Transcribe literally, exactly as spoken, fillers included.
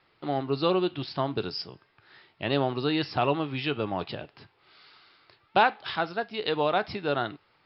امام رضا رو به دوستان برسون. یعنی امام رضا یه سلام ویژه به ما کرد. بعد حضرت یه عبارتی دارن